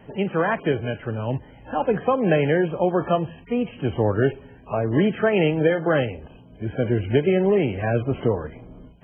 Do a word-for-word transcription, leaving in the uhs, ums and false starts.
interactive metronome, helping some Mainers overcome speech disorders by retraining their brains. News Center's Vivian Lee has the story.